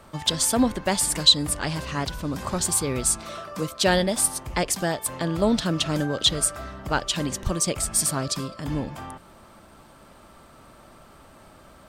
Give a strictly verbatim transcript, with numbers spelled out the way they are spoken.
of just some of the best discussions I have had from across the series with journalists, experts and long-time China watchers about Chinese politics, society and more.